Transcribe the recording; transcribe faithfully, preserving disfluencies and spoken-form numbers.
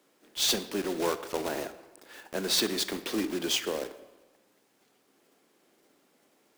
simply to work the land. And the city is completely destroyed.